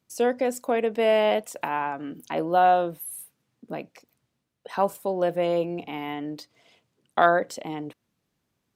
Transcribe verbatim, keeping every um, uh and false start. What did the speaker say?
circus quite a bit. Um, I love like healthful living and art and